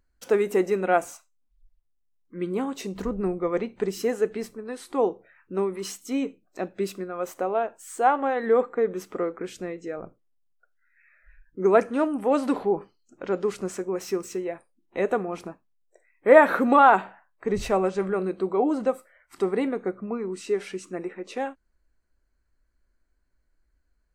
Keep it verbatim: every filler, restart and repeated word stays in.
что ведь один раз. Меня очень трудно уговорить присесть за письменный стол, но увести от письменного стола самое легкое и беспроигрышное дело. «Глотнем воздуху», — радушно согласился я. «Это можно». «Эх, ма!» — кричал оживленный Тугоуздов, в то время как мы, усевшись на лихача,